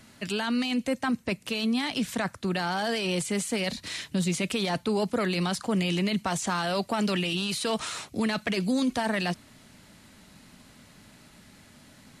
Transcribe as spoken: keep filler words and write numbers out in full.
La mente tan pequeña y fracturada de ese ser. Nos dice que ya tuvo problemas con él en el pasado cuando le hizo una pregunta relacionada